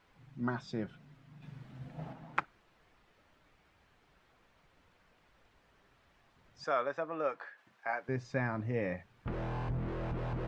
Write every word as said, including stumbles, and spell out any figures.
massive. So let's have a look at this sound here.